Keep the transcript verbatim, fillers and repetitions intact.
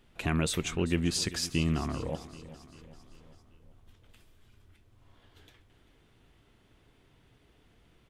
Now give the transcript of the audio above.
cameras, which will give you sixteen on a roll.